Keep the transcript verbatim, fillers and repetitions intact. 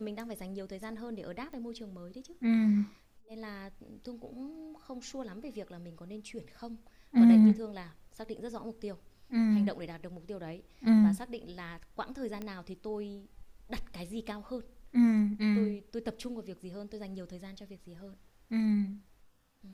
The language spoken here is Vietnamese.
mình đang phải dành nhiều thời gian hơn để ở đáp với môi trường mới đấy chứ. Ừ. Nên là Thương cũng không sure lắm về việc là mình có nên chuyển không. Còn ừ. đấy như Thương là xác định rất rõ mục tiêu, ừ. hành động để đạt được mục tiêu đấy, ừ. và xác định là quãng thời gian nào thì tôi đặt cái gì cao hơn, ừ. Ừ. tôi tôi tập trung vào việc gì hơn, tôi dành nhiều thời gian cho việc gì hơn. Ừ.